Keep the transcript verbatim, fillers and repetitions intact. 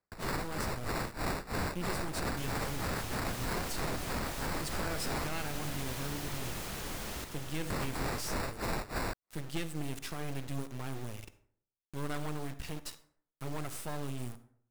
Otherwise, I love you. He just wants you to be okay. That's all. Just pray, I said, God, I want to be a very good man. Forgive me for this sin. Forgive me of trying to do it my way. Lord, I want to repent. I want to follow you.